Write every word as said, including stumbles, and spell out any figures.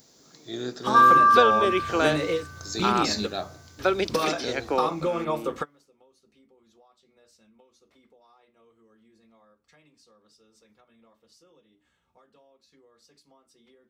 velmi rychle, velmi tvrdě, jako... I'm going off the premise that most of the people who's watching this and most of the people I know who are using our training services and coming into our facility are dogs who are six months, a year,